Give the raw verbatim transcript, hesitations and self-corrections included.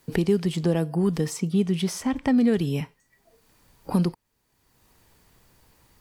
um período de dor aguda seguido de certa melhoria. Quando